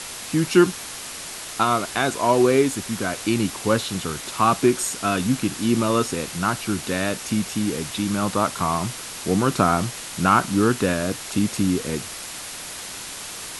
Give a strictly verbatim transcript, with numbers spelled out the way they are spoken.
future. Um, as always, if you got any questions or topics, uh, you can email us at notyourdadtt at gmail dot com. One more time, notyourdadtt at